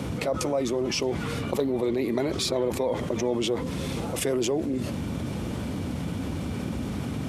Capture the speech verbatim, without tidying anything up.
capitalise on it. So I think over the ninety minutes I would have thought a draw was a, a fair result. And